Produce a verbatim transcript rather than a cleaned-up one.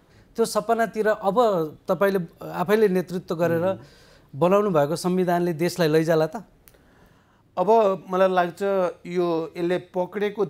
त्यो सपनातिर अब तपाईले आफैले नेतृत्व गरेर बनाउनु भएको संविधानले देशलाई लैजाला त? अब मलाई लाग्छ यो यसले पक्रेको